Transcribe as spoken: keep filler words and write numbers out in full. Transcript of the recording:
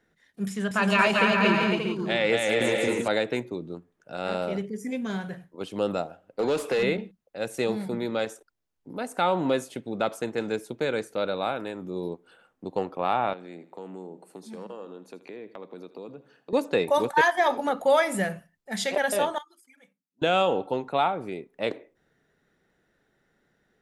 Não precisa pagar e tem tudo. É, esse é, não precisa pagar e tem tudo. Ah, aquele que você me manda. Vou te mandar. Eu gostei. É assim, é um hum. filme mais, mais calmo, mas tipo, dá pra você entender super a história lá, né? Do, do conclave, como funciona, hum. não sei o que, aquela coisa toda. Eu gostei. Conclave gostei. É alguma coisa? Achei que era é. só o nome do filme. Não, o conclave é